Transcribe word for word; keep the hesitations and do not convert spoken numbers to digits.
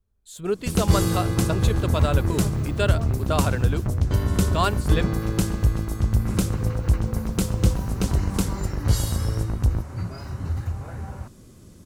స్మృతి సంబంధ సంక్షిప్త పదాలకు ఇతర ఉదాహరణలు కాన్ స్లిమ్,